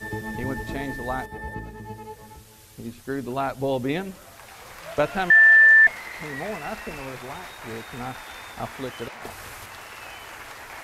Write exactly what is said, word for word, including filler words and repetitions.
He went to change the light bulb. He screwed the light bulb in. By the time I came on, I seen where his light switch, and I, I flipped it off.